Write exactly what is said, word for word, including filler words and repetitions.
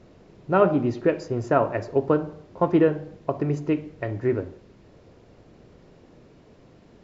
Now he describes himself as open confident optimistic and driven